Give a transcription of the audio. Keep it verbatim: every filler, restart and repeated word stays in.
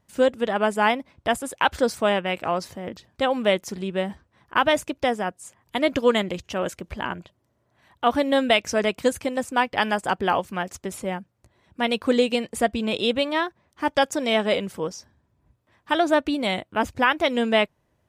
Fürth wird aber sein, dass das Abschlussfeuerwerk ausfällt, der Umwelt zuliebe. Aber es gibt Ersatz. Eine Drohnenlichtshow ist geplant. Auch in Nürnberg soll der Christkindlesmarkt anders ablaufen als bisher. Meine Kollegin Sabine Ebinger hat dazu nähere Infos. Hallo Sabine, was plant denn Nürnberg?